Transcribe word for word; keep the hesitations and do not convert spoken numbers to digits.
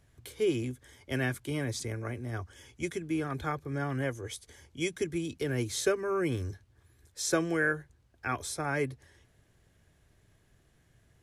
cave in Afghanistan right now. You could be on top of Mount Everest. You could be in a submarine somewhere outside